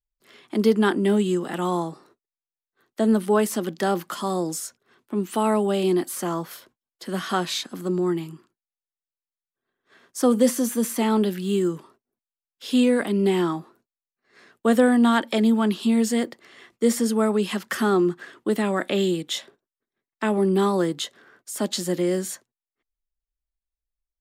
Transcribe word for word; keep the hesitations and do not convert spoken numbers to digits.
and did not know you at all. Then the voice of a dove calls from far away in itself to the hush of the morning. So this is the sound of you, here and now. Whether or not anyone hears it, this is where we have come with our age, our knowledge, such as it is,